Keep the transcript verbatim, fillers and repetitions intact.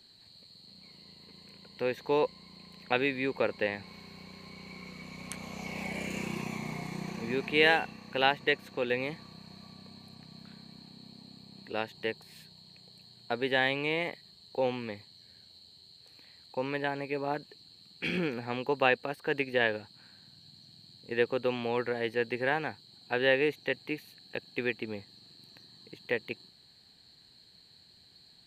तो इसको अभी व्यू करते हैं। व्यू किया, क्लास टेक्स्ट खोलेंगे, क्लास टेक्स्ट। अभी जाएंगे कॉम में। कॉम में जाने के बाद हमको बाईपास का दिख जाएगा, ये देखो दो मोड राइजर दिख रहा है ना। अब जाएगा स्टैटिक्स एक्टिविटी में, स्टैटिक